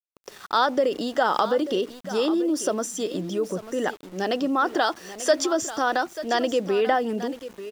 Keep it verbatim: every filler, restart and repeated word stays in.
ಆದರೆ ಈಗ ಅವರಿಗೆ ಏನೇನು ಸಮಸ್ಯೆ ಇದೆಯೋ ಗೊತ್ತಿಲ್ಲ. ನನಗೆ ಮಾತ್ರ ಸಚಿವ ಸ್ಥಾನ ನನಗೆ ಬೇಡ ಎಂದು